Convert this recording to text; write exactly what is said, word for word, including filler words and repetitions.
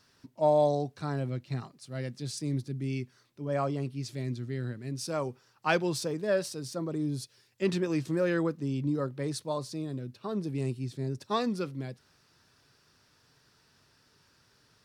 all kind of accounts, right? It just seems to be the way all Yankees fans revere him. And so I will say this, as somebody who's intimately familiar with the New York baseball scene, I know tons of Yankees fans, tons of Mets.